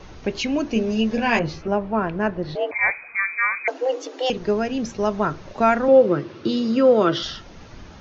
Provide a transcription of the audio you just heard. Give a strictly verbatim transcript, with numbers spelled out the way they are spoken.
Почему ты не играешь слова? Надо же. Мы теперь говорим слова корова и еж.